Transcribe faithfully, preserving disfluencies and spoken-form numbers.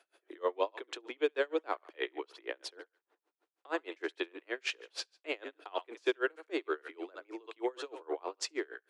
You're welcome to leave it there without pay, was the answer. I'm interested in airships, and I'll consider it a favor if you'll let me look yours over while it's here.